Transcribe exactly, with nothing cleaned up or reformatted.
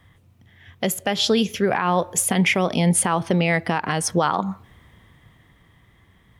especially throughout Central and South America as well.